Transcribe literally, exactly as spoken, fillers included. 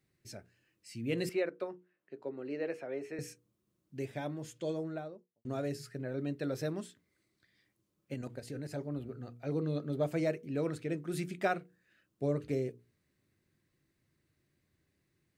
Si bien es cierto que como líderes a veces dejamos todo a un lado, no a veces, generalmente lo hacemos, en ocasiones algo nos, no, algo no, nos va a fallar y luego nos quieren crucificar porque